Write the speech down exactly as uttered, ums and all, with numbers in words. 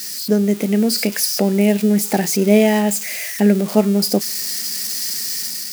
donde tenemos que exponer nuestras ideas, a lo mejor nos toca